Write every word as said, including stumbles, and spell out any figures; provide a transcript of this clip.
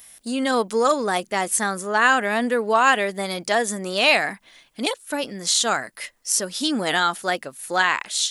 You know, a blow like that sounds louder underwater than it does in the air, and it frightened the shark, so he went off like a flash.